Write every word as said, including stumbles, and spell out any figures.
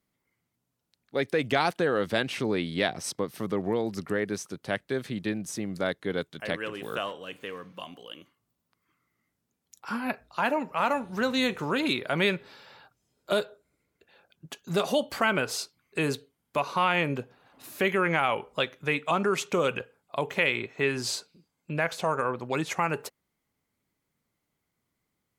Like, they got there eventually, yes, but for the world's greatest detective, he didn't seem that good at detective work. I really work. felt like they were bumbling. I I don't I don't really agree. I mean, uh, the whole premise is behind figuring out, like, they understood, okay, his next target, or what he's trying to t-